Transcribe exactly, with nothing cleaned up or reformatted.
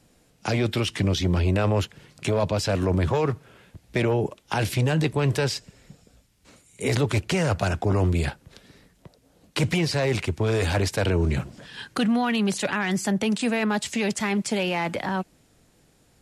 Hay otros que nos imaginamos que va a pasar lo mejor, pero al final de cuentas es lo que queda para Colombia. ¿Qué piensa él que puede dejar esta reunión? Good morning, Mister Aronson. Thank you very much for your time today, Ed. Uh...